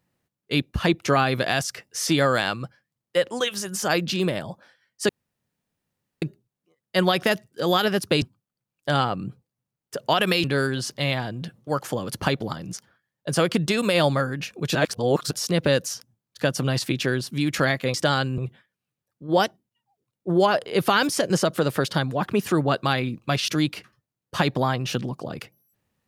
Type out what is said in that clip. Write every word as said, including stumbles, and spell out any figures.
a Pipedrive-esque C R M that lives inside Gmail. So, and like that, a lot of that's based um, to automators and workflow. It's pipelines. And so it could do mail merge, which is excellent. Snippets. It's got some nice features. View tracking. It's done. What, what, if I'm setting this up for the first time, walk me through what my, my Streak pipeline should look like.